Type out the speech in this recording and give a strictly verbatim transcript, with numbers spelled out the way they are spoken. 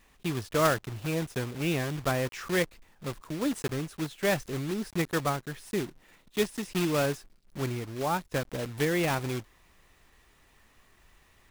He was dark and handsome, and, by a trick of coincidence, was dressed in loose knickerbocker suit, just as he was when he had walked up that very avenue